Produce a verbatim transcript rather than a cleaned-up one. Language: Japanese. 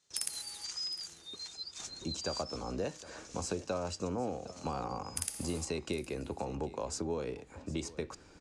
生きた方なんで、まあ、そういった人の、まあ、人生経験とかも僕はすごいリスペク